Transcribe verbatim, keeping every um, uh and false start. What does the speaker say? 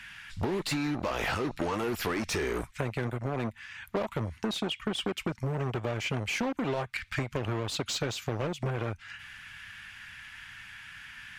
Brought to you by Hope one oh three point two. Thank you and good morning. Welcome. This is Chris Witts with Morning Devotion. I'm sure we like people who are successful. Those made a